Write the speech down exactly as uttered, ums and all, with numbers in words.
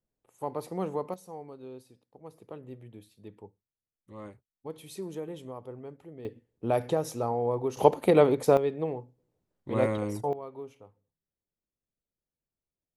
Enfin, parce que moi, je vois pas ça en mode. euh, c'est- Pour moi, c'était pas le début de Style Dépôt. Ouais. Moi, tu sais où j'allais, je me rappelle même plus, mais la casse là en haut à gauche. Je crois pas qu'elle avait, que ça avait de nom, hein. Mais la casse Ouais. en haut à gauche là.